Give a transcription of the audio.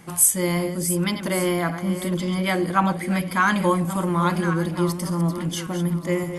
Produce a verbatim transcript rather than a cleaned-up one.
così, mentre appunto ingegneria, il ramo più meccanico o informatico per dirti sono principalmente